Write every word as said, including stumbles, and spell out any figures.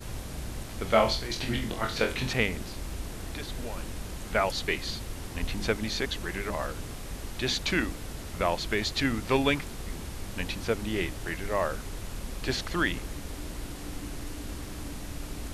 The Valvespace D V D box set contains Disc one, Valvespace, nineteen seventy-six, rated R. Disc two, Valvespace two, The Length, nineteen seventy-eight, rated R. Disc three,